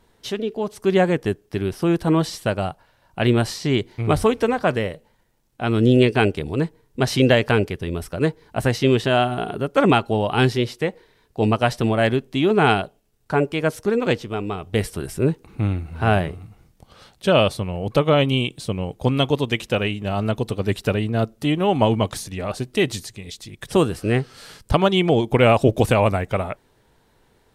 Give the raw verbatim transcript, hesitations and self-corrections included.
一緒にこう作り上げていってる、そういう楽しさがありますし、うんまあ、そういった中であの人間関係もね、まあ、信頼関係といいますかね、朝日新聞社だったらまあこう安心してこう任せてもらえるっていうような関係が作れるのが一番まあベストですね、うんはい、じゃあそのお互いにそのこんなことできたらいいな、あんなことができたらいいなっていうのをまあうまくすり合わせて実現していくと。そうですね。たまにもうこれは方向性合わないから